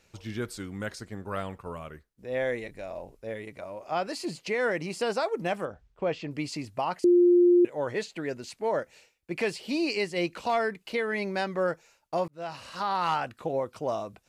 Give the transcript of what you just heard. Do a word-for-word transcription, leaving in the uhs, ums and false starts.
Jiu-jitsu, Mexican ground karate. There you go. There you go. Uh, this is Jared. He says, I would never question B C's boxing or history of the sport because he is a card-carrying member of the hardcore club.